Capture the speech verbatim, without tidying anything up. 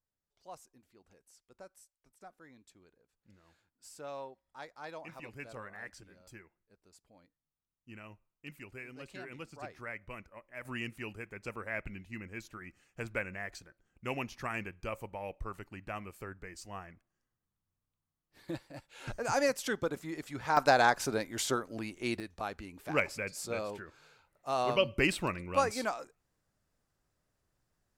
plus infield hits, but that's that's not very intuitive. No. So I, I don't infield have a hits are an accident too at this point. You know, infield hit unless you're unless it's right. a drag bunt. Every infield hit that's ever happened in human history has been an accident. No one's trying to duff a ball perfectly down the third base line. I mean, it's true, but if you if you have that accident, you're certainly aided by being fast. Right, that's so, that's true. Um, what about base running runs? But you know.